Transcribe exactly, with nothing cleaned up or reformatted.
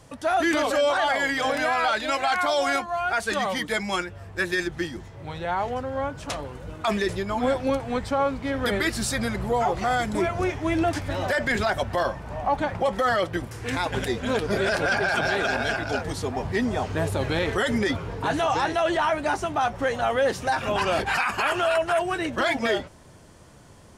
He just showed out here, he on your line. You know what I told him? I said, you keep that money, let's let it be you. When y'all want to run Charles. I'm letting you know when, when, when Charles get ready. The bitch is sitting in the garage, okay. man. We, we, we look at that. That bitch like a barrel. Okay. What barrels do? Hibernate. Look, it's a, it's a baby. Maybe gonna put some up in y'all. That's a baby. Pregnate. I know, I know y'all already got somebody pregnant already. Slap over there. I don't know, I don't know what he doing. Pregnant.